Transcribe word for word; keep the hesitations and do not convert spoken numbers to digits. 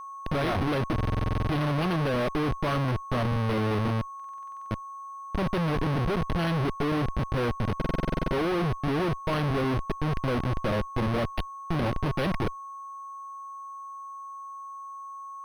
right? Yeah. Like, you know, one of the old farmers from the, something that in the good times you always prepare for the you always, you always find ways to insulate yourself from what, you know, prevents it.